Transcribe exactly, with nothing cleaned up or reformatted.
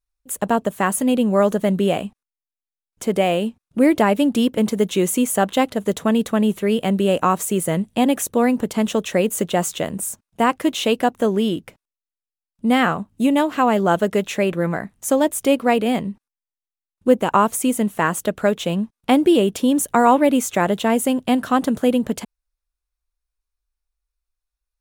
about the fascinating world of N B A. Today, we're diving deep into the juicy subject of the twenty twenty-three N B A offseason and exploring potential trade suggestions that could shake up the league. Now, you know how I love a good trade rumor, so let's dig right in. With the offseason fast approaching, N B A teams are already strategizing and contemplating potential